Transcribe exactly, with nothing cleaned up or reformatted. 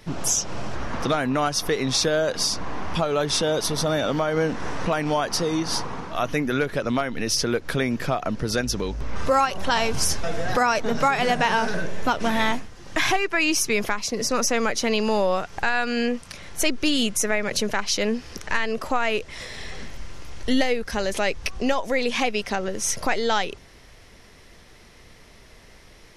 I don't know, nice fitting shirts, polo shirts or something at the moment, plain white tees. I think the look at the moment is to look clean cut and presentable. Bright clothes. Bright. The brighter the better. Like my hair. Hobo used to be in fashion, it's not so much anymore. Um, I'd say beads are very much in fashion, and quite low colours, like not really heavy colours, quite light.